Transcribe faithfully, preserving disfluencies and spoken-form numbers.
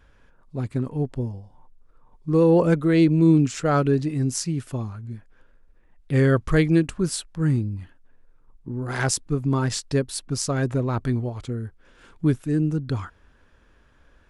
like an opal, lo, a grey moon shrouded in sea fog, air pregnant with spring, rasp of my steps beside the lapping water, within the dark.